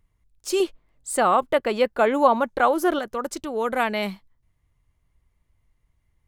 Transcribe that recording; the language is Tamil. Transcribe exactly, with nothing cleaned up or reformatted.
ச்சீ, சாப்பிட்ட கைய கழுவாம ட்ரவுசர்ல தொடச்சிட்டு ஓடுறானே.